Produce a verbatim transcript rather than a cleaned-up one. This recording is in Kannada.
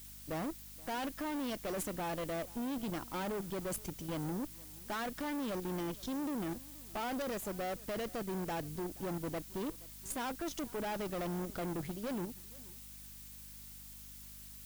ಕಾರ್ಖಾನೆಯ ಕೆಲಸಗಾರರ ಈಗಿನ ಆರೋಗ್ಯದ ಸ್ಥಿತಿಯನ್ನು ಕಾರ್ಖಾನೆಯಲ್ಲಿನ ಹಿಂದಿನ ಪಾದರಸದ ತೆರೆತದಿಂದಾದ್ದು ಎಂಬುದಕ್ಕೆ ಸಾಕಷ್ಟು ಪುರಾವೆಗಳನ್ನು ಕಂಡುಹಿಡಿಯಲು